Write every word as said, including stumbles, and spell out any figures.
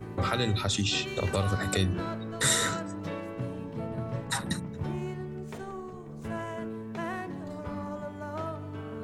محل الحشيش لو تعرف الحكايه دي.